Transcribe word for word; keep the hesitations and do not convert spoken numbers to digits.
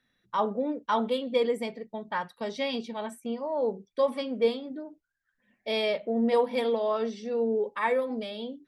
Algum, alguém deles entra em contato com a gente e fala assim, ô, tô vendendo é, o meu relógio Iron Man